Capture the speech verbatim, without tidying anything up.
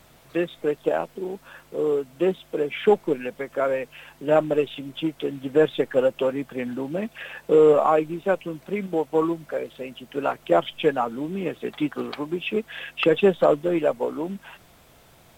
despre teatru, despre șocurile pe care le-am resimțit în diverse călătorii prin lume. A existat un prim volum care se intitula Chiar scena lumii, este titlul rubricii, și acest al doilea volum